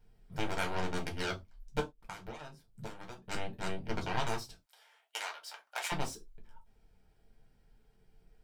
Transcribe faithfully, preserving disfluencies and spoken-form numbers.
do what I wanted them to hear, but I was doing it, and, and it was honest. You know what I'm saying? I shouldn't have